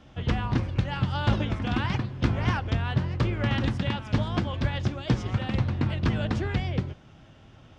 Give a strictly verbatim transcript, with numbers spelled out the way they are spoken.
Yeah, yeah, oh, he's not? Yeah, man. He ran his dad's formal graduation day into a tree.